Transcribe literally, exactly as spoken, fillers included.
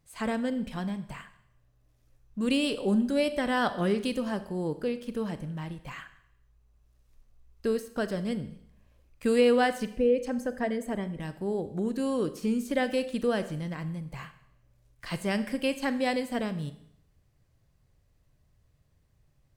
사람은 변한다. 물이 온도에 따라 얼기도 하고 끓기도 하든 말이다. 또 스퍼전은 교회와 집회에 참석하는 사람이라고 모두 진실하게 기도하지는 않는다. 가장 크게 찬미하는 사람이